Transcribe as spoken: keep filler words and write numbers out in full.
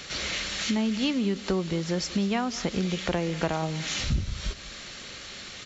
найди в ютубе засмеялся или проиграл.